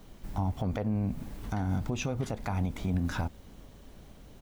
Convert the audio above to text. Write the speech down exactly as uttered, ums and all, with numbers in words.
อ๋อผมเป็นผู้ช่วยผู้จัดการอีกทีหนึ่งครับ